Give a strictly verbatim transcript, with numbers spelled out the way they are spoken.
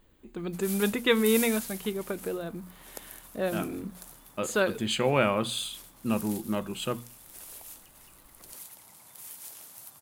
Det, men, det, men det giver mening, hvis man kigger på et billede af dem. Um, ja. og, så... og det sjove er også, når du, når du så